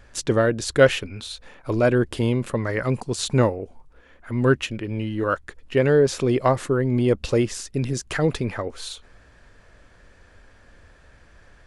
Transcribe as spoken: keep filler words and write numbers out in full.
midst of our discussions, a letter came from my Uncle Snow, a merchant in New York, generously offering me a place in his counting-house.